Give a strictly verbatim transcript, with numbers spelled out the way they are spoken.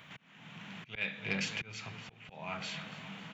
Glad there's still some hope for us.